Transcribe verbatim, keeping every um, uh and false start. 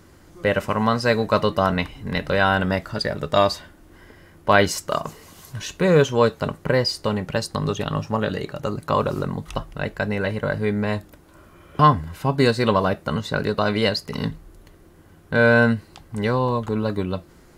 performansseja kun katsotaan, niin Neto ja N M E K sieltä taas paistaa. Spurs voittanut Prestonin. Preston tosiaan nousi Valioliigaa tälle kaudelle, mutta vaikka niille ei hirveän hyvin mene. Ah, Fabio Silva laittanut sieltä jotain viestiä. Öö, joo, kyllä, kyllä.